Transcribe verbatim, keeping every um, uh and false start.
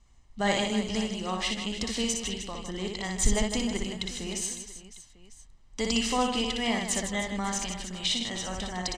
by enabling the option Interface Pre-Populate and selecting the interface. The default gateway and subnet mask information is automatically